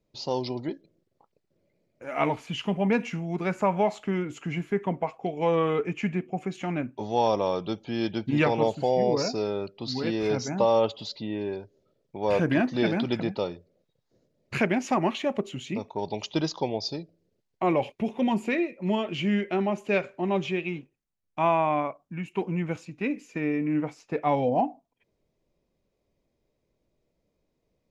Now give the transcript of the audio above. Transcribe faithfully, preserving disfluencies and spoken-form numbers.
ça aujourd'hui? Euh, Alors, si je comprends bien, tu voudrais savoir ce que, ce que j'ai fait comme parcours euh, études et professionnelles. Voilà, depuis, Il depuis n'y a ton pas de souci, ouais. enfance, euh, tout ce Ouais, qui est très bien. stage, tout ce qui est... Voilà, Très bien, toutes très les, bien, tous les très bien. détails. Très bien, ça marche, il n'y a pas de souci. D'accord, donc je te laisse commencer. Alors, pour commencer, moi, j'ai eu un master en Algérie à l'Usto Université. C'est une université à Oran.